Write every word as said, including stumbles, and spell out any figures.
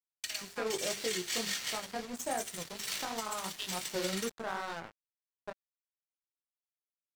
Então, é aquele, quando você está no caminho certo, não quando você está lá, matando para